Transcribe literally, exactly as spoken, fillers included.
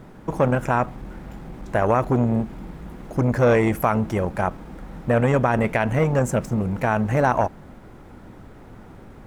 ทุกคนนะครับแต่ว่าคุณคุณเคยฟังเกี่ยวกับแนวนโยบายในการให้เงินสนับสนุนการให้ลาออก